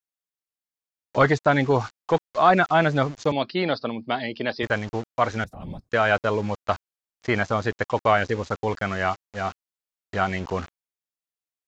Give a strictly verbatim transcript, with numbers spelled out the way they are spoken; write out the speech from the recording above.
Oikeastaan niin kuin, aina, aina se on mua kiinnostanut, mutta mä en ikinä siitä niin kuin varsinaista ammattia ajatellut, mutta siinä se on sitten koko ajan sivussa kulkenut ja, ja, ja niin kuin